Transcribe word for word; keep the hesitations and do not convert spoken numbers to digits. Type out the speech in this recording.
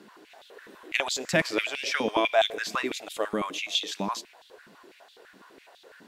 And it was in Texas. I was at a show a while back, and this lady was in the front row, and she, she's lost